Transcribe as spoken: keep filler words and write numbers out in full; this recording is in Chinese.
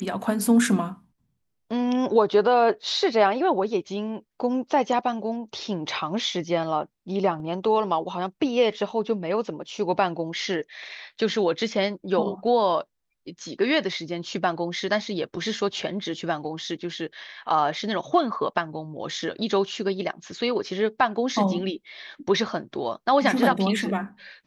比较宽松，是吗？嗯，我觉得是这样，因为我已经工在家办公挺长时间了，一两年多了嘛。我好像毕业之后就没有怎么去过办公室，就是我之前有哦，过几个月的时间去办公室，但是也不是说全职去办公室，就是呃是那种混合办公模式，一周去个一两次，所以我其实办公室经哦，历不是很多。那我不是很想知道平时，多是吧？